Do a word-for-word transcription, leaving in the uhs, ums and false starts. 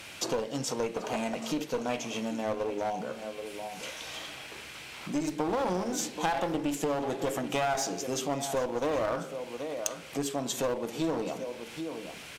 to insulate the pan. It keeps the nitrogen in there a little longer. These balloons happen to be filled with different gases. This one's filled with air. This one's filled with helium.